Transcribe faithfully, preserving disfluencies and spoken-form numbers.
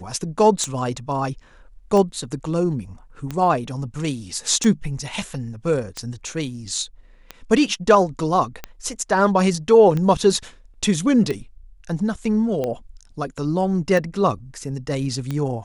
as the gods ride by, gods of the gloaming, who ride on the breeze, stooping to heighten the birds and the trees. But each dull glug sits down by his door and mutters, "'Tis windy," and nothing more, like the long dead glugs in the days of yore.